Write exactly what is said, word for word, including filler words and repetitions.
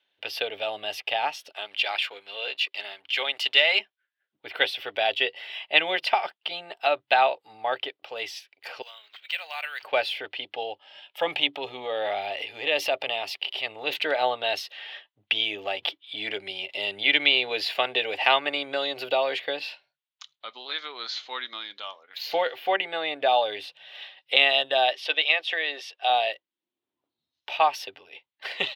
Episode of L M S Cast. I'm Joshua Millage, and I'm joined today with Christopher Badgett, and we're talking about marketplace clones. We get a lot of requests for people from people who are uh, who hit us up and ask, can Lifter L M S be like Udemy? And Udemy was funded with how many millions of dollars, Chris? I believe it was forty million dollars. For, forty million dollars. And uh, so the answer is uh, possibly.